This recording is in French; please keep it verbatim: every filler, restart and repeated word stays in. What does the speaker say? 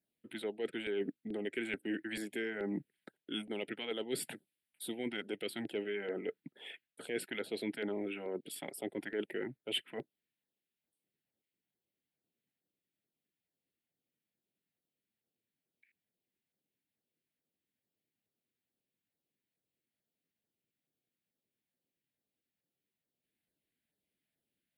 plusieurs boîtes que j'ai, dans lesquelles j'ai pu visiter, euh, dans la plupart des labos, c'était souvent des, des personnes qui avaient euh, le, presque la soixantaine, hein, genre cinquante et quelques à chaque fois.